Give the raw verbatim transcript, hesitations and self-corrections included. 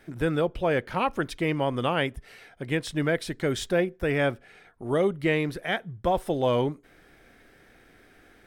Then they'll play a conference game on the ninth against New Mexico State. They have road games at Buffalo.